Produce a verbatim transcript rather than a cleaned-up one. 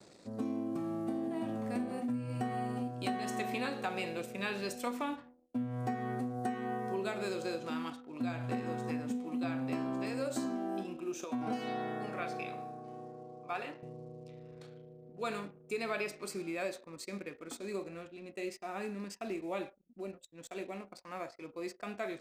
cerca de ti. Y en este final también, los finales de estrofa, pulgar, dedos, dedos, nada más, pulgar, dedos, dedos, pulgar, dedos, dedos, incluso un rasgueo, ¿vale? Bueno, tiene varias posibilidades, como siempre, por eso digo que no os limitéis a, ay, no me sale igual. Bueno, si no sale igual no pasa nada, si lo podéis cantar y os